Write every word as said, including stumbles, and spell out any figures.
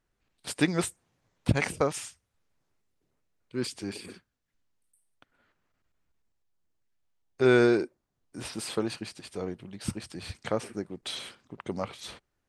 Das Ding ist, Texas, richtig. Äh, Es ist völlig richtig, Dari. Du liegst richtig. Krass, sehr gut. Gut gemacht.